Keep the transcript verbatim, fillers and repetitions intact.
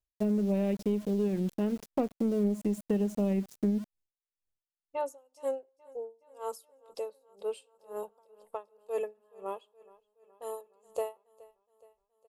Ben de bayağı keyif alıyorum. Sen tıp hakkında nasıl hislere sahipsin? Ya zaten e, az çok biliyorsundur. E, farklı bölümler var. E, bizde